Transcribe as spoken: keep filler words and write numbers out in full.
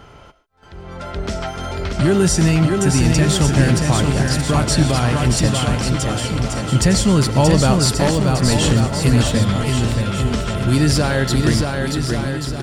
You're listening You're to listening the Intentional to Parents Podcast, brought to you by Intentional. Intentional. Intentional is all about spiritual transformation in the family. We desire to bring